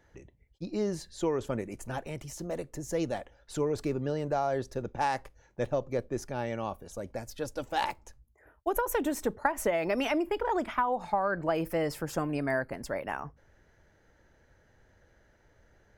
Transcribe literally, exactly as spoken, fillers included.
He is Soros-funded. It's not anti-Semitic to say that. Soros gave a million dollars to the PAC that helped get this guy in office. Like, that's just a fact. Well, it's also just depressing. I mean, I mean, think about like how hard life is for so many Americans right now.